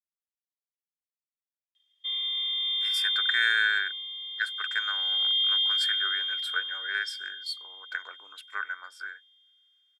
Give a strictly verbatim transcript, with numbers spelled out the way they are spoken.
Y siento que es porque no, no concilio bien el sueño a veces o tengo algunos problemas